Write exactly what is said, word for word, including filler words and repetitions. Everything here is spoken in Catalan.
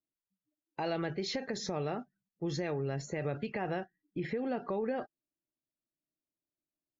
A la mateixa cassola poseu la ceba picada i feu-la coure